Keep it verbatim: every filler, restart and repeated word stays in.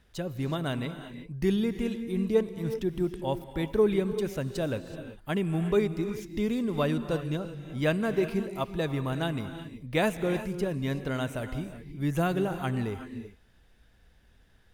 च्या विमानाने दिल्लीतील इंडियन इन्स्टिट्यूट ऑफ पेट्रोलियमचे संचालक आणि मुंबईतील स्टिरीन वायूतज्ञ यांना देखील आपल्या विमानाने गॅस गळतीच्या नियंत्रणासाठी विझागला आणले.